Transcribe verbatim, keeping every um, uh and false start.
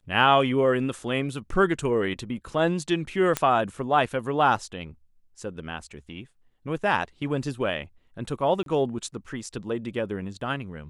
"Now you are in the flames of purgatory, to be cleansed and purified for life everlasting," said the master thief. And with that he went his way, and took all the gold which the priest had laid together in his dining room.